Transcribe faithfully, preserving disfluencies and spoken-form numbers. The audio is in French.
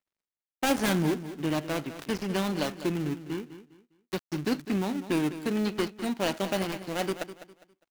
Pas un mot de la part du président de la communauté sur ces documents de communication pour la campagne électorale des partis.